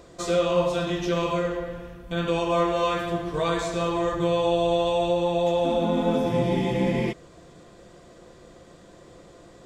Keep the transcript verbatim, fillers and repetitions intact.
ourselves and each other, and all our life to Christ our God.